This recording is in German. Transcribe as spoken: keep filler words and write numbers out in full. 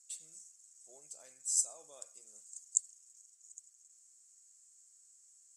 wohnt ein Zauber inne.